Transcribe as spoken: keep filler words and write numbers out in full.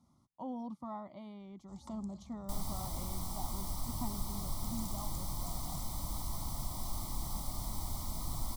old for our age or so mature for our age. That was the kind of thing that we dealt with.